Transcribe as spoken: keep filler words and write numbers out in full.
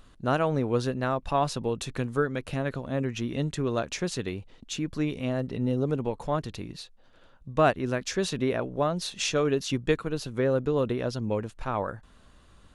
Not only was it now possible to convert mechanical energy into electricity cheaply and in illimitable quantities, but electricity at once showed its ubiquitous availability as a mode of power.